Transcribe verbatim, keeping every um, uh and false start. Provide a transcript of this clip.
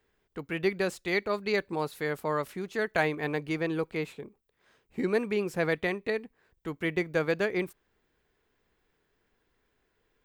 to predict the state of the atmosphere for a future time and a given location. Human beings have attempted to predict the weather in